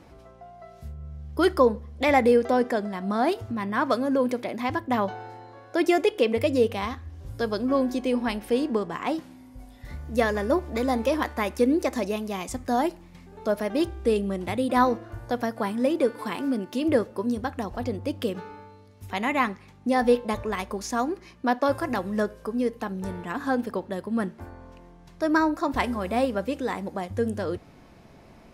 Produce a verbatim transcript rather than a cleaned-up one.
Cuối cùng, đây là điều tôi cần làm mới mà nó vẫn luôn trong trạng thái bắt đầu. Tôi chưa tiết kiệm được cái gì cả. Tôi vẫn luôn chi tiêu hoang phí bừa bãi. Giờ là lúc để lên kế hoạch tài chính cho thời gian dài sắp tới. Tôi phải biết tiền mình đã đi đâu. Tôi phải quản lý được khoản mình kiếm được cũng như bắt đầu quá trình tiết kiệm. Phải nói rằng, nhờ việc đặt lại cuộc sống mà tôi có động lực cũng như tầm nhìn rõ hơn về cuộc đời của mình. Tôi mong không phải ngồi đây và viết lại một bài tương tự